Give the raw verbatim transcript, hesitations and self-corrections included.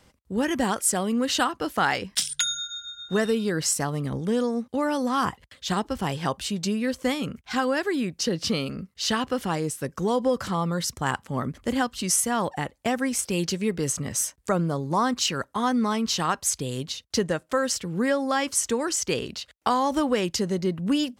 What about selling with Shopify? Whether you're selling a little or a lot, Shopify helps you do your thing, however you cha-ching. Shopify is the global commerce platform that helps you sell at every stage of your business. From the launch your online shop stage to the first real-life store stage, all the way to the did we